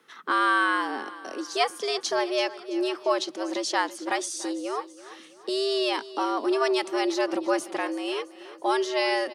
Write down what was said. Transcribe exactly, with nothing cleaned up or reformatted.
А если человек не хочет возвращаться в Россию, и э, у него нет вэ эн жэ другой страны, он же